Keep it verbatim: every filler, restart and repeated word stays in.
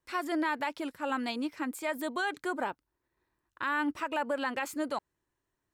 खाजोना दाखिल खालामनायनि खान्थिया जोबोद गोब्राब! आं फाग्ला बोरलांगासिनो दं!